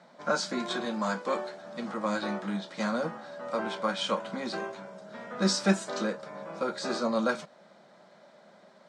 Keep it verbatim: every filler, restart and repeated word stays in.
as featured in my book Improvising Blues Piano, published by Shot Music. This fifth clip focuses on a left